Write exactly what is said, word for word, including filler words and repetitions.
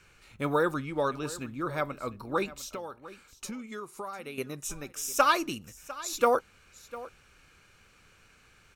And wherever you are listening, you're having a great start to your Friday, and it's an exciting start.